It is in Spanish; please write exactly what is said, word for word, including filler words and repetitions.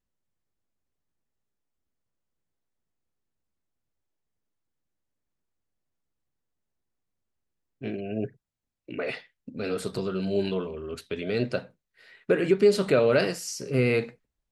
Mm, beh, bueno, eso todo el mundo lo, lo experimenta. Pero yo pienso que ahora es, eh,